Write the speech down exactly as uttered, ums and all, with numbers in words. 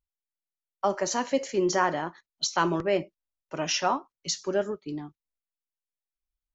El que s'ha fet fins ara està molt bé, però això és pura rutina.